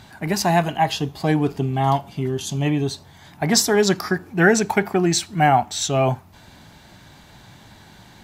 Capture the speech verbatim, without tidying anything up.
I guess I haven't actually played with the mount here, so maybe this... I guess there is a there is a quick release mount, so